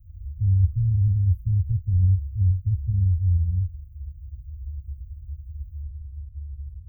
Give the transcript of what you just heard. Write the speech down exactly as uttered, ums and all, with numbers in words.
congrégation catholique de Bockenheim.